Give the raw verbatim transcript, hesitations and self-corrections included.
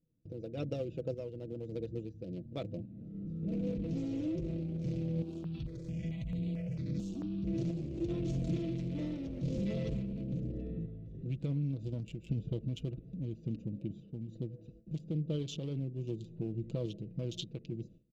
To zagadał i się okazało, że nagle może zagrać na dużej scenie. Warto. Witam, nazywam się Przemysław Myczer, jestem członkiem zespołu Myslowice. Występ daje szalenie dużo zespołowi, każdy, a jeszcze takie występy